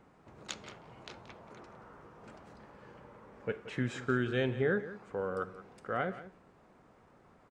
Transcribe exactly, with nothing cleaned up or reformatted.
Put two screws in here for our drive.